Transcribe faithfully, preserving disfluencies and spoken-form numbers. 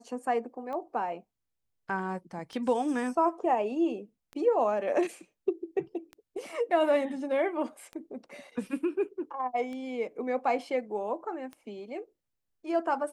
tinha saído com meu pai. Ah, tá. Que bom, né? Só que aí, piora. Eu tô indo de nervoso. Aí, o meu pai chegou com a minha filha e eu tava